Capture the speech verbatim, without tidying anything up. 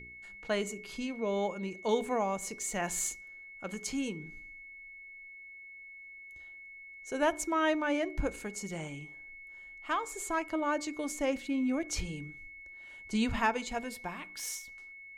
plays a key role in the overall success of the team. So that's my, my input for today. How's the psychological safety in your team? Do you have each other's backs?